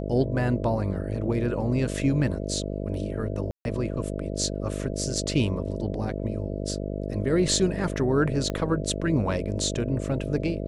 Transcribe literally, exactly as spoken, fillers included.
Old Man Ballinger had waited only a few minutes when he heard the lively hoofbeats of Fritz's team of little black mules, and very soon afterward his covered spring wagon stood in front of the gate.